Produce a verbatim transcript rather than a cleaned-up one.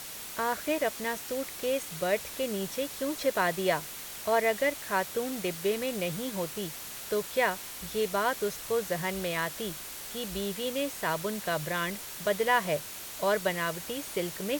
आखिर अपना suitcase birth के नीचे क्यों छिपा दिया, और अगर खातून डिब्बे में नहीं होती, तो क्या ये बात उसको ज़हन में आती, कि बीवी ने साबुन का ब्रांड बदला है, और बनावटी सिल्क में